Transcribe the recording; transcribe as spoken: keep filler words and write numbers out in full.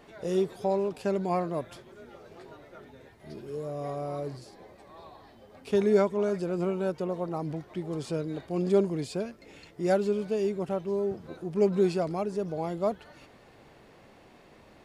এইখন খেল মহাৰণত খেলুৱৈসকলে যেনেধৰণে তেওঁলোকৰ নামভুক্তি কৰিছে পঞ্জীয়ন কৰিছে ইয়াৰ জৰিয়তে এই কথাটো উপলব্ধি হৈছে আমাৰ যে বঙাইগাঁৱত